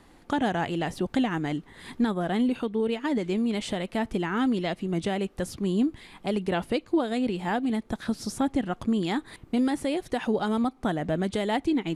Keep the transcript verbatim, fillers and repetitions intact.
قرر إلى سوق العمل نظرا لحضور عدد من الشركات العاملة في مجال التصميم الجرافيك وغيرها من التخصصات الرقمية، مما سيفتح أمام الطلبة مجالات عدة